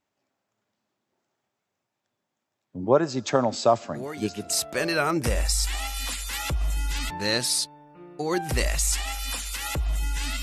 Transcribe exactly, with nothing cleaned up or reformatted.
What is eternal suffering? Or you could spend it on this, this, or this.